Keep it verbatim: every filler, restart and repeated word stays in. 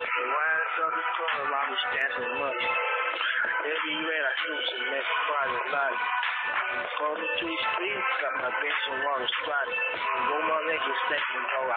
The last of the club, I was dancing money. Everywhere I shoot some next private body. Go to three streets, got my bench and water spotted. Roll my legs and stack and go